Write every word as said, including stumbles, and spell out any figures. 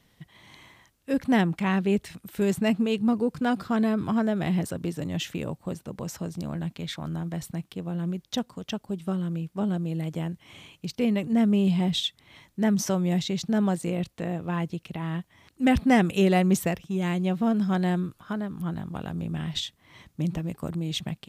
Ők nem kávét főznek még maguknak, hanem, hanem ehhez a bizonyos fiókhoz, dobozhoz nyúlnak, és onnan vesznek ki valamit, csak, csak hogy valami, valami legyen. És tényleg nem éhes, nem szomjas, és nem azért vágyik rá, mert nem élelmiszer hiánya van, hanem, hanem, hanem valami más, mint amikor mi is meg,